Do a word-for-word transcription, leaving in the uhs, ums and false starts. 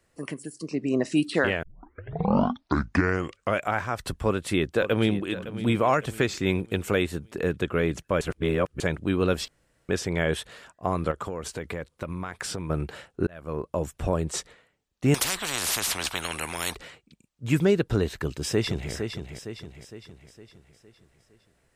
and consistently being a feature. Yeah. Again, I, I have to put it to you. I mean, we, we've artificially inflated uh, the grades by thirty percent. We will have missing out on their course to get the maximum level of points. The integrity of the system has been undermined. You've made a political decision here. Decision here. Decision here. Decision here. Decision here.